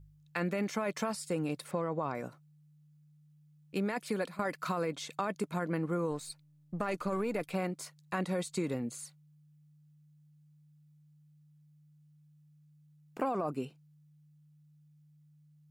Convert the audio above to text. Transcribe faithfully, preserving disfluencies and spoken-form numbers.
and then try trusting it for a while. Immaculate Heart College Art Department Rules by Corrida Kent and her students. Prologi.